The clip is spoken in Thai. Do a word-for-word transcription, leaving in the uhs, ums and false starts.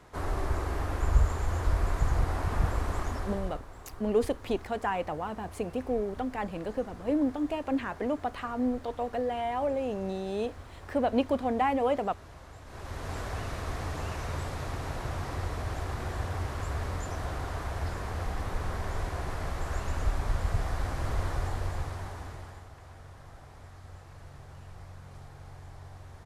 มึงแบบมึงรู้สึกผิดเข้าใจแต่ว่าแบบสิ่งที่กูต้องการเห็นก็คือแบบเฮ้ยมึงต้องแก้ปัญหาเป็นรูปธรรมโตๆกันแล้วอะไรอย่างนี้คือแบบนี้กูทนได้นะเว้ยแต่แบบ